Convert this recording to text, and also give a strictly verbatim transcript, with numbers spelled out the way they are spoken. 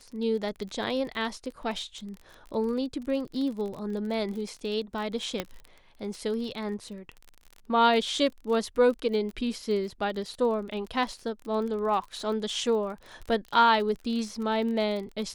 knew that the giant asked a question only to bring evil on the men who stayed by the ship, and so he answered, "My ship was broken in pieces by the storm and cast up on the rocks on the shore, but I with these my men escaped